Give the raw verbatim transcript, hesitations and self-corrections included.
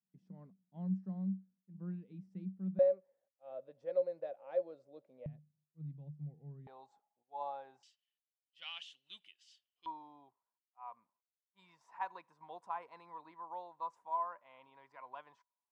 Sean Armstrong converted a save for them. Uh, the gentleman that I was looking at for the Baltimore Orioles was Josh Lucas, who um, he's had like this multi-inning reliever role thus far, and you know he's got eleven